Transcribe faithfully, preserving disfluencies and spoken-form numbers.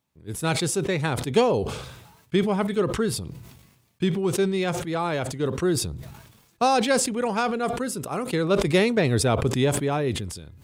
It's not just that they have to go. People have to go to prison. People within the F B I have to go to prison. Oh, Jesse, we don't have enough prisons. I don't care. Let the gangbangers out. Put the F B I agents in.